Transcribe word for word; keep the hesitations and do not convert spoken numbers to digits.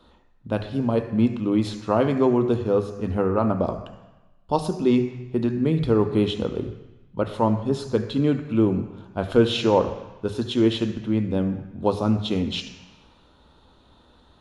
that he might meet Louise driving over the hills in her runabout. Possibly he did meet her occasionally, but from his continued gloom I felt sure the situation between them was unchanged.